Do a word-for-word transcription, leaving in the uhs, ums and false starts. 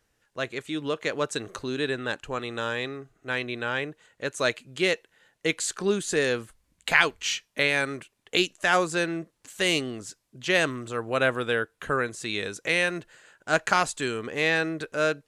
Like, if you look at what's included in that twenty-nine ninety-nine, it's like, get exclusive couch and eight thousand things, gems, or whatever their currency is, and a costume, and a